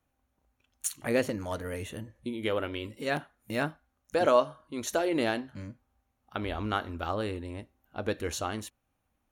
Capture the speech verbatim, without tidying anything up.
I guess in moderation. You get what I mean? Yeah, yeah. Pero, yung study na yan, mm. I mean, I'm not invalidating it. I bet there's science.